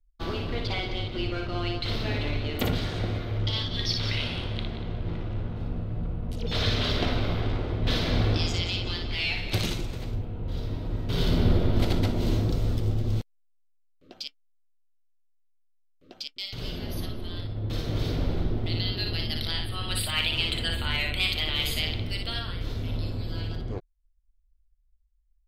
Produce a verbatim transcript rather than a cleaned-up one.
We pretended we were going to murder you. That was great. Is anyone there? Did, did we have so fun? Remember when the platform was sliding into the fire pit and I said goodbye?